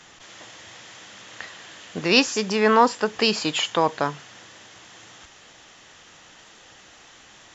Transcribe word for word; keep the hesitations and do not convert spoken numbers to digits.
двести девяносто тысяч что то